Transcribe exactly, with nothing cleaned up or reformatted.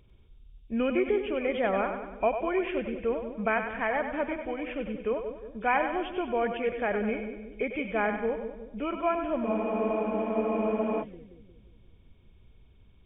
নদীতে চলে যাওয়া অপরিশোধিত বা খারাপভাবে পরিশোধিত গার্হস্থ্য বর্জ্যের কারণে এটি গাঢ় দুর্গন্ধময়।